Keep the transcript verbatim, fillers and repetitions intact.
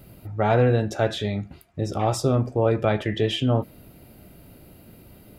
rather than touching is also employed by traditional